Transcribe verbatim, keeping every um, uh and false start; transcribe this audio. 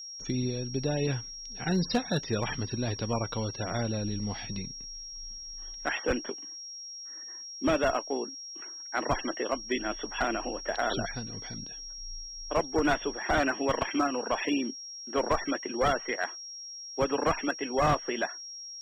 في البداية عن سعة رحمة الله تبارك وتعالى للموحدين. أحسنتم. ماذا أقول عن رحمة ربنا سبحانه وتعالى؟ سبحانه وبحمده. ربنا سبحانه هو الرحمن الرحيم ذو الرحمة الواسعة وذو الرحمة الواصلة